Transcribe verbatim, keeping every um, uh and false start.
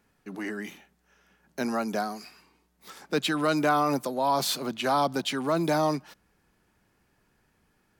weary and run down. That you're run down at the loss of a job, that you're run down